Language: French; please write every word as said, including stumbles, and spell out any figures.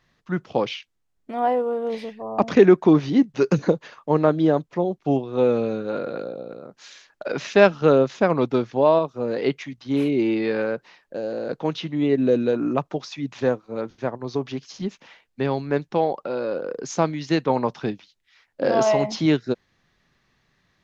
plus proche. Ouais, ouais, ouais, je vois. Après le Covid, on a mis un plan pour euh, faire, euh, faire nos devoirs, euh, étudier et euh, euh, continuer la, la- la poursuite vers, euh, vers nos objectifs, mais en même temps euh, s'amuser dans notre vie. Euh, Ouais. sentir